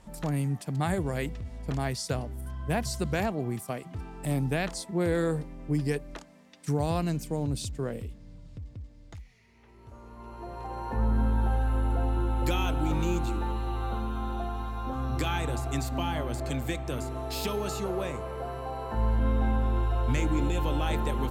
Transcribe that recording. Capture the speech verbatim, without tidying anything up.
claim to my right to myself. That's the battle we fight. And that's where we get drawn and thrown astray. God, we need you. Guide us, inspire us, convict us, show us your way. May we live a life that reflects